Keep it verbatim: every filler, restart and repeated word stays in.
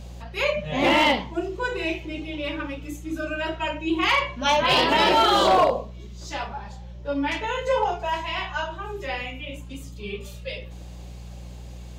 हैं। उनको देखने के लिए हमें किसकी जरूरत पड़ती है? शाबाश। तो मैटर जो होता है, अब हम जाएंगे इसकी स्टेज पे।